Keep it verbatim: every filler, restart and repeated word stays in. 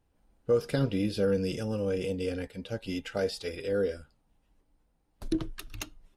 Both counties are in the Illinois-Indiana-Kentucky tri-state area.